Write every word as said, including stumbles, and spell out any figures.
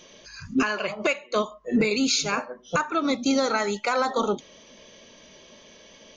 Al respecto, Berisha ha prometido erradicar la corrupción